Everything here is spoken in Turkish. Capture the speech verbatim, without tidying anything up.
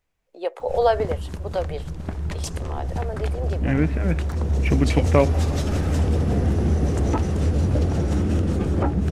yapı olabilir. Bu da bir ihtimaldir ama dediğim gibi. Evet evet. Şu bu çok daha